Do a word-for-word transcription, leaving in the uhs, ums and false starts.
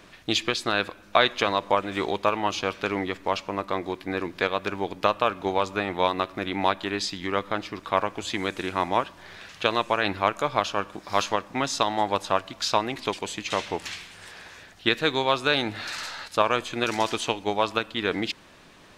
ինչպես նաև այդ ճանապարհների օտարման շերտերում և պաշտպանական գոտիներում տեղադրվող դատարկ գովազդային վահանակների մակերեսի յուրաքանչյուր քառակուսի մետրի համար ճանապարհային հարկը հաշվարկվում է սահմանված հարկի քսանհինգ տոկոսի չափով։ Եթե գովազդային ծառայություններ մատուցող գովազդակիրը